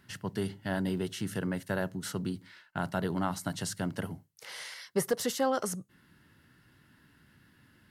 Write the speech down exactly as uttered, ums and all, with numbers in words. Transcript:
až po ty největší firmy, které působí tady u nás na českém trhu. Vy jste přišel z